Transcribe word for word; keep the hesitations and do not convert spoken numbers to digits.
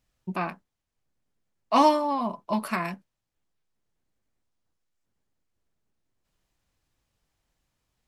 明白。哦，OK。